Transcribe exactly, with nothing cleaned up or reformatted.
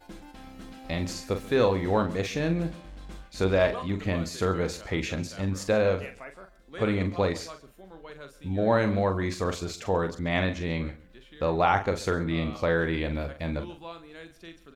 and fulfill your mission so that you can service patients instead of putting in place more and more resources towards managing the lack of certainty and clarity and the and the